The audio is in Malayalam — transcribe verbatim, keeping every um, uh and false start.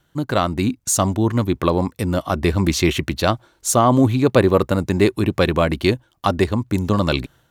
ക്രാന്തി, സമ്പൂർണ്ണ വിപ്ലവം എന്ന് അദ്ദേഹം വിശേഷിപ്പിച്ച സാമൂഹിക പരിവർത്തനത്തിന്റെ ഒരു പരിപാടിക്ക് അദ്ദേഹം പിന്തുണ നൽകി.